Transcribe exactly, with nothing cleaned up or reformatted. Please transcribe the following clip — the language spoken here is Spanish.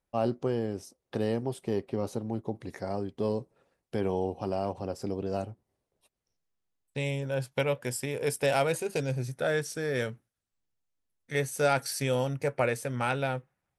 Al, pues creemos que, que va a ser muy complicado y todo, pero ojalá, ojalá se logre dar. Sí, no, espero que sí. Este, a veces se necesita ese, esa acción que parece mala,